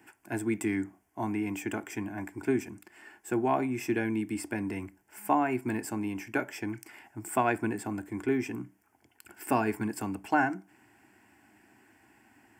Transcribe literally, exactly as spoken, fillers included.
as we do on the introduction and conclusion. So while you should only be spending five minutes on the introduction and five minutes on the conclusion, five minutes on the plan,